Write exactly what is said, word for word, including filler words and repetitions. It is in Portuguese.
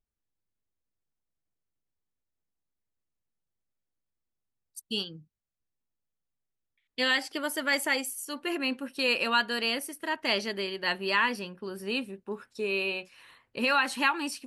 Sim. Eu acho que você vai sair super bem, porque eu adorei essa estratégia dele da viagem, inclusive, porque eu acho realmente que